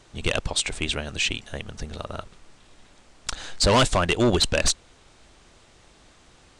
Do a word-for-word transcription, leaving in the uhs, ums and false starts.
You get apostrophes around the sheet name and things like that. So I find it always best